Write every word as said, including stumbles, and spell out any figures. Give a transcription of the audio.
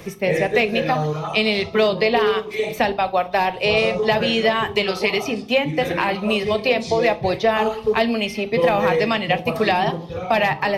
asistencia técnica en el pro de la salvaguardar eh, la vida de los seres sintientes, al mismo tiempo de apoyar al municipio y trabajar de manera articulada para